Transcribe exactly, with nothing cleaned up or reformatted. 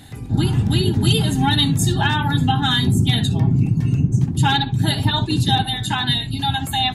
We we we is running two hours behind schedule, trying to put help each other, trying to, you know what I'm saying?